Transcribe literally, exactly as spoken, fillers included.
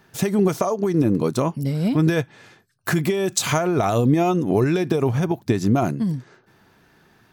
세균과 싸우고 있는 거죠. 네. 그런데 그게 잘 나으면 원래대로 회복되지만 음.